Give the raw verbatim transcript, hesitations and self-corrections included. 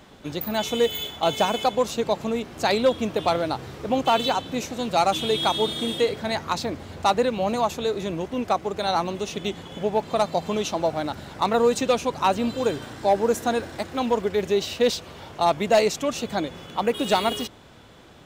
যেখানে আসলে যার কাপড় সে কখনোই চাইলেও কিনতে পারবে না, এবং তার যে আত্মীয় স্বজন যারা আসলে এই কাপড় কিনতে এখানে আসেন তাদের মনেও আসলে ওই যে নতুন কাপড় কেনার আনন্দ সেটি উপভোগ করা কখনোই সম্ভব হয় না। আমরা রয়েছি দর্শক আজিমপুরের কবরস্থানের এক নম্বর গেটের যে শেষ বিদায় স্টোর, সেখানে আমরা একটু জানার চেষ্টা